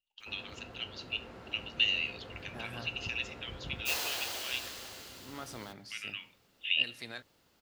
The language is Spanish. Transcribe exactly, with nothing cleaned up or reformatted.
cuando vamos en tramos, en tramos medios, porque en tramos Ajá. iniciales y tramos finales todavía no hay. Más o menos, Bueno, sí. no, ahí. El final